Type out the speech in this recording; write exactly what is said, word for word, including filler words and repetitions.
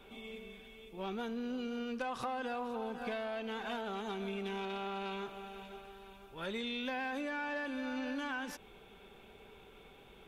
ومن دخله كان آمنا ولله على الناس